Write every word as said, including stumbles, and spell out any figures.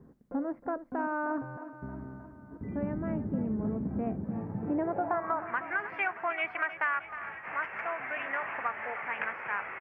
楽しかった。富山駅に戻って源さんの松の寿司を購入しました。松とぶりの小箱を買いました。